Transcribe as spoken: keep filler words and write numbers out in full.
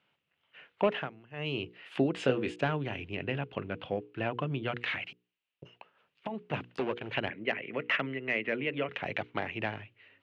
ก็ทำให้ฟู้ดเซอร์วิสเจ้าใหญ่เนี่ยได้รับผลกระทบแล้วก็มียอดขายที่ต้องปรับตัวกันขนาดใหญ่ว่าทำยังไงจะเรียกยอดขายกลับมาให้ได้